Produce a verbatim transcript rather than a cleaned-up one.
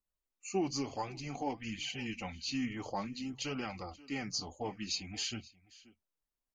数字黄金货币是一种基于黄金质量的电子货币形式。